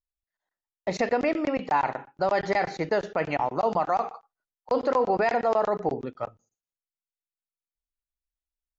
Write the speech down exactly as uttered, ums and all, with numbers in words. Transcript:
Aixecament militar de l'Exèrcit Espanyol del Marroc contra el govern de la República.